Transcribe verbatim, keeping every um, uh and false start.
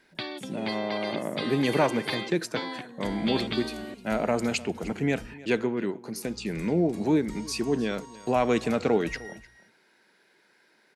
вернее, в разных контекстах может быть разная штука. Например, я говорю: Константин, ну, вы сегодня плаваете на троечку.